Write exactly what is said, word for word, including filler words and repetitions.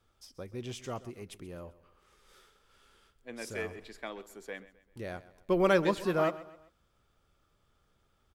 Like, they just dropped the H B O. And that's so. it? It just kind of looks the same? Yeah. But when I looked it up...